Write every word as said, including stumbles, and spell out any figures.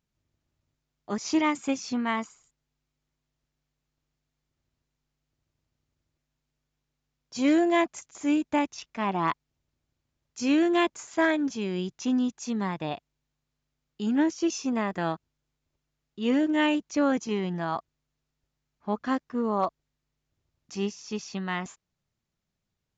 お知らせします。じゅうがつついたちからじゅうがつさんじゅういちにちまで、イノシシなど有害鳥獣の捕獲を実施します。